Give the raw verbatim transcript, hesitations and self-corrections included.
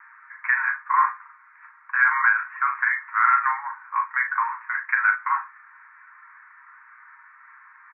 nedpå. Det er meldt så høyt vær nå at vi kan trykke nedpå.